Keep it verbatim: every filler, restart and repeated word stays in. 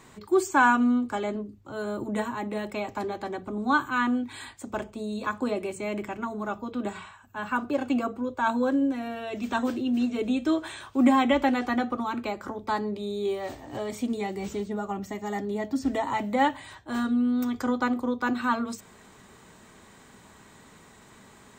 kusam, kalian uh, udah ada kayak tanda-tanda penuaan seperti aku ya guys ya, karena umur aku tuh udah uh, hampir tiga puluh tahun uh, di tahun ini, jadi itu udah ada tanda-tanda penuaan kayak kerutan di uh, sini ya guys ya. Coba kalau misalnya kalian lihat tuh sudah ada kerutan-kerutan um, halus.